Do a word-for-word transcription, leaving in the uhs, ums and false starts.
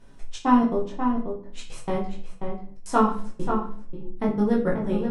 Child, child, she said, she said, softly, softly, and deliberately.